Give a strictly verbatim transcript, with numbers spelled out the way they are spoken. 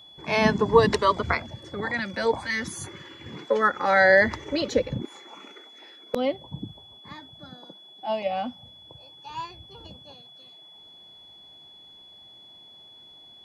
and the wood to build the frame. So we're gonna build this for our meat chickens. Wood? Apple. Oh yeah.